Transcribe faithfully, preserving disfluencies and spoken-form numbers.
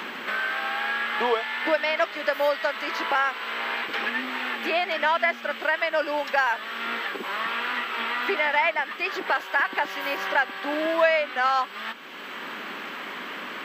Due. Due meno, chiude molto, anticipa. Tieni, no, destra, tre meno lunga. Fine rail, anticipa, stacca a sinistra, due, no.